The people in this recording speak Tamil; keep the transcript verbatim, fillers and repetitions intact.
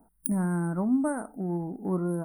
ரொம்ப ஒரு